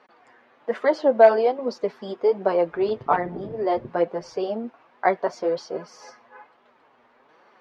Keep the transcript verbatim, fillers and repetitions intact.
The first rebellion was defeated by a great army led by the same Artaxerxes.